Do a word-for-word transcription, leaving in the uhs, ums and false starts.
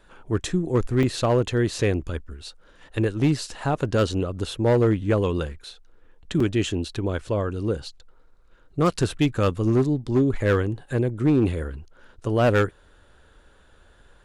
were two or three solitary sandpipers, and at least half a dozen of the smaller yellowlegs, two additions to my Florida list, not to speak of a little blue heron and a green heron, the latter